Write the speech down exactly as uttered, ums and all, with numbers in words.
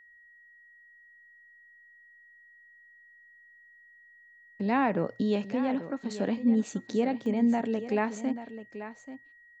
Claro, y es que ya los profesores ni siquiera quieren darle clase